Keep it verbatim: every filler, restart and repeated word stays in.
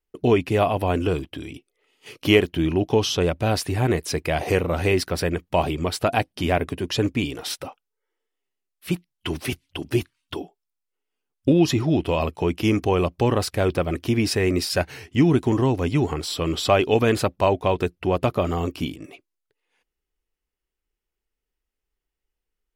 Oikea avain löytyi. Kiertyi lukossa ja päästi hänet sekä herra Heiskasen pahimmasta äkkijärkytyksen piinasta. Vittu, vittu, vittu. Uusi huuto alkoi kimpoilla porraskäytävän kiviseinissä juuri kun rouva Johansson sai ovensa paukautettua takanaan kiinni.